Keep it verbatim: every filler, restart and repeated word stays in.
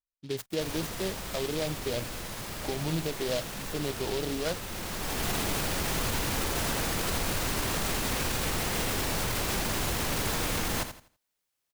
besteak beste aurrerantzean komunitatea izeneko orri bat